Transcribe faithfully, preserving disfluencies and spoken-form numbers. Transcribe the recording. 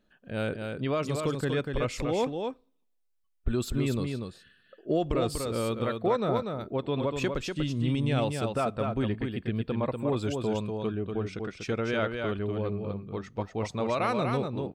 Э, неважно, неважно, сколько, сколько лет, лет прошло, прошло плюс-минус, плюс образ, образ э, дракона, дракона, вот он, вот вообще, он почти почти не менялся. менялся. Да, там да, были там какие-то метаморфозы, что он то ли больше как червяк, то ли он, он больше похож на варана, но